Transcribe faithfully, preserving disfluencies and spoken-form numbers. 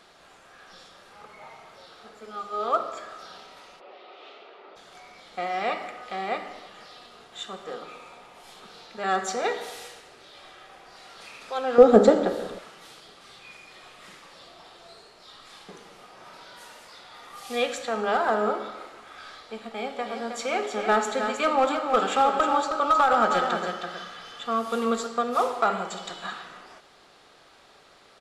এক এক সতেরো দেওয়া আছে পনেরো হাজার টাকা। নেক্সট আমরা আরো এখানে দেখা যাচ্ছে লাস্টের দিকে মজুত পণ্য সমাপনী মজুত পণ্য বারো হাজার টাকা, সমাপনী মজুত পণ্য বারো হাজার টাকা।